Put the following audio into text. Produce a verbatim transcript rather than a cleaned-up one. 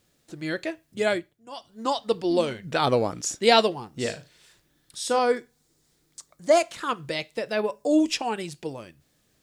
America. You know, not not the balloon. The other ones. The other ones. Yeah. So that come back that they were all Chinese balloon.